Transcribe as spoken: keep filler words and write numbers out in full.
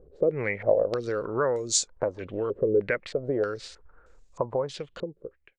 Suddenly, however, there arose, as it were from the depths of the earth, a voice of comfort,